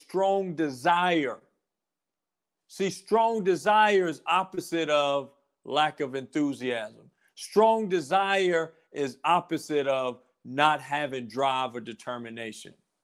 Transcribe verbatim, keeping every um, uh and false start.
strong desire. See, strong desire is opposite of lack of enthusiasm. Strong desire is opposite of not having drive or determination.